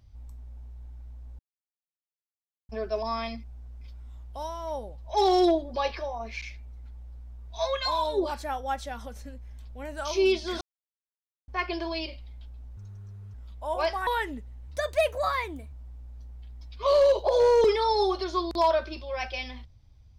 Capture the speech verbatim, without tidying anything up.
Under the line. Oh! Oh my gosh! Oh no! Oh, watch out! Watch out! One of the Jesus! Back in the lead. Oh what? my one! The big one! Oh no! There's a lot of people wrecking.